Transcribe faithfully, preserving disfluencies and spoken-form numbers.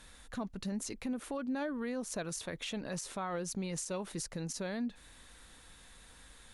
competence, it can afford no real satisfaction as far as mere self is concerned.